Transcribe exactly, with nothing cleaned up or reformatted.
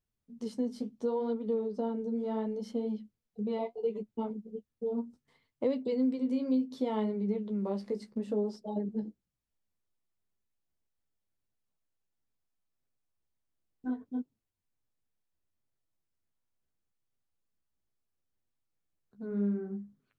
Dışına çıktı, ona bile özendim yani şey, bir yerlere gitmem gerekiyor. Evet, benim bildiğim ilk, yani bilirdim başka çıkmış olsaydı. Hı hı. Hmm.